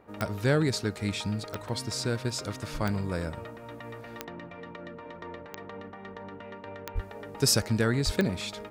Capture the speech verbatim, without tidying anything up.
at various locations across the surface of the final layer. The secondary is finished.